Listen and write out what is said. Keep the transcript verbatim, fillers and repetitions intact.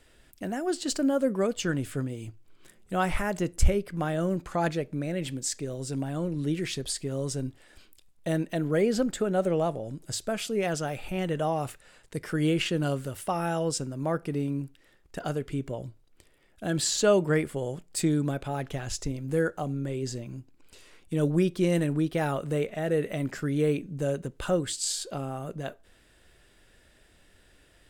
And that was just another growth journey for me. You know, I had to take my own project management skills and my own leadership skills and and and raise them to another level, especially as I handed off the creation of the files and the marketing to other people. I'm so grateful to my podcast team. They're amazing. You know, week in and week out, they edit and create the the posts uh, that